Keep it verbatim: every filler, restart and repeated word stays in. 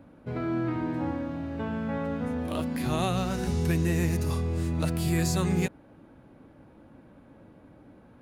Accade Penedo, la chiesa mia